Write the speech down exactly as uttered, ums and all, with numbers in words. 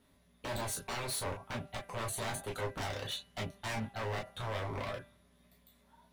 It is also an ecclesiastical parish and an electoral ward.